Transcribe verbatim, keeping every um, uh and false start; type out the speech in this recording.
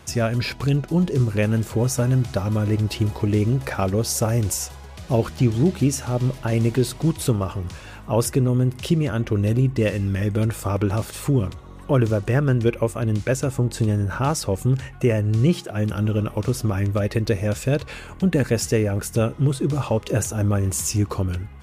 Jahr im Sprint und im Rennen vor seinem damaligen Teamkollegen Carlos Sainz. Auch die Rookies haben einiges gut zu machen, ausgenommen Kimi Antonelli, der in Melbourne fabelhaft fuhr. Oliver Bearman wird auf einen besser funktionierenden Haas hoffen, der nicht allen anderen Autos meilenweit hinterherfährt, und der Rest der Youngster muss überhaupt erst einmal ins Ziel kommen.